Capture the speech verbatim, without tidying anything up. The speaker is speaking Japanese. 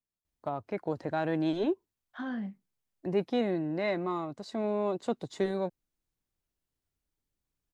が結構手軽にはい。できるんで、まあ私もちょっと中国